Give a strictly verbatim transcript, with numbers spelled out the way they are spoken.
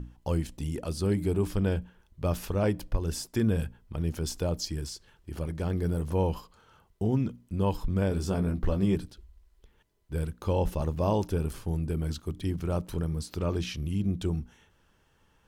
auf die also gerufene Befreit Palästina Manifestations die vergangene Woche und noch mehr seinen planiert. Der Co-Verwalter von dem Exekutivrat von dem australischen Judentum,